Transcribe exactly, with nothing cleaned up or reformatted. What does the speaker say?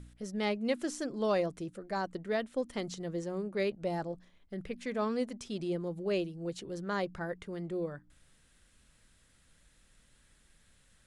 His magnificent loyalty forgot the dreadful tension of his own great battle and pictured only the tedium of waiting which it was my part to endure.